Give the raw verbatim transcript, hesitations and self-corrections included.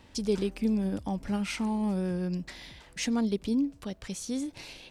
Des légumes en plein champ, euh, chemin de l'épine pour être précise.